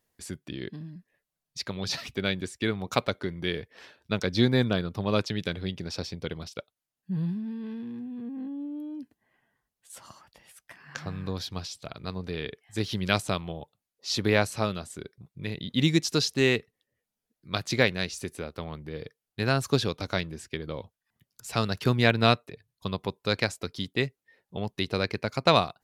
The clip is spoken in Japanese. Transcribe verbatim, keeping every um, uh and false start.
ですっていう、うん、しか申し上げてないんですけども、肩組んでなんかじゅうねん来の友達みたいな雰囲気の写真撮れました。うーん、そうですか。感動しました。なのでぜひ皆さんも渋谷サウナスね、入り口として間違いない施設だと思うんで、値段少しお高いんですけれど、サウナ興味あるなってこのポッドキャスト聞いて思っていただけた方は